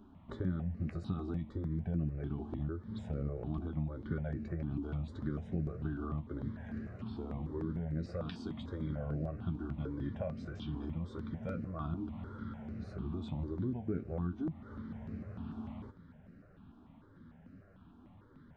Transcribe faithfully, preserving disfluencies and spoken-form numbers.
ten. This is eighteen denim needle here, so I went ahead and went to an eighteen in this to get a little bit bigger opening. So we were doing a size sixteen or one hundred in the top stitching needle, so keep that in mind. So this one's a little bit larger.